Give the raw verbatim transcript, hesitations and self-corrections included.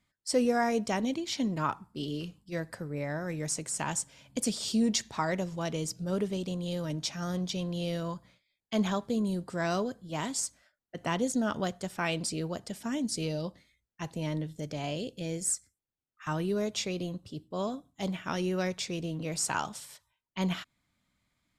So your identity should not be your career or your success. It's a huge part of what is motivating you and challenging you and helping you grow, yes, but that is not what defines you. What defines you at the end of the day is how you are treating people and how you are treating yourself and